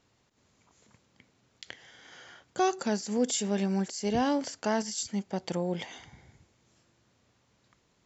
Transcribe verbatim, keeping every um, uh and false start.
как озвучивали мультсериал сказочный патруль